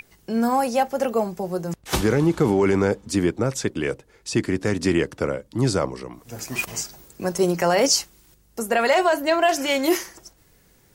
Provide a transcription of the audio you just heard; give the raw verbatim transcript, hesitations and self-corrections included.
Но я по другому поводу. Вероника Волина, девятнадцать лет, секретарь директора, не замужем. Да, слушаю вас. Матвей Николаевич, поздравляю вас с днем рождения.